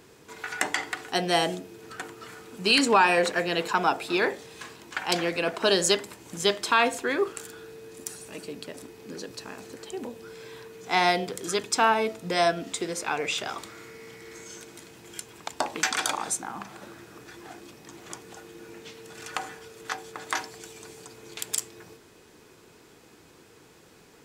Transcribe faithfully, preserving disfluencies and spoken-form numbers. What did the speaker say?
And then these wires are going to come up here, and you're going to put a zip zip tie through. If I could get the zip tie off the table. And zip tie them to this outer shell. We can pause now.